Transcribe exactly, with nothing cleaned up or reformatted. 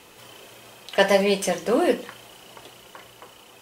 Когда ветер дует,